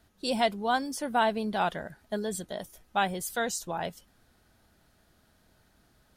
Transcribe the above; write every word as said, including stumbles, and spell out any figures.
He had one surviving daughter, Elizabeth, by his first wife.